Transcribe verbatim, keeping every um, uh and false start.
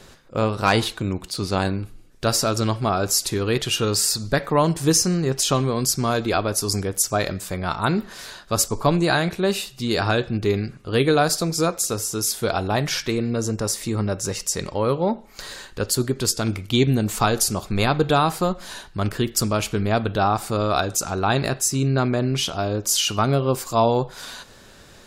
äh, reich genug zu sein. Das also nochmal als theoretisches Background-Wissen. Jetzt schauen wir uns mal die Arbeitslosengeld zwei Empfänger an. Was bekommen die eigentlich? Die erhalten den Regelleistungssatz. Das ist für Alleinstehende sind das vierhundertsechzehn Euro. Dazu gibt es dann gegebenenfalls noch Mehrbedarfe. Man kriegt zum Beispiel Mehrbedarfe als alleinerziehender Mensch, als schwangere Frau.